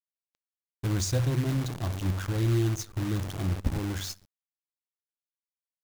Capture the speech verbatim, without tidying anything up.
The resettlement of Ukrainians who lived on the Polish